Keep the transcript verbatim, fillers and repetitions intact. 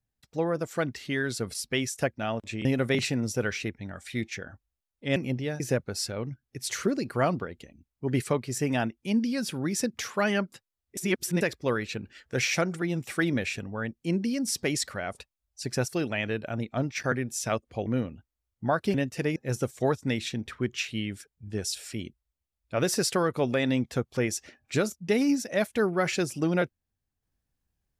explore the frontiers of space technology and the innovations that are shaping our future. In India's episode, it's truly groundbreaking. We'll be focusing on India's recent triumph in the exploration, the Chandrayaan three mission, where an Indian spacecraft successfully landed on the uncharted South Pole moon, marking it today as the fourth nation to achieve this feat. Now, this historical landing took place just days after Russia's Luna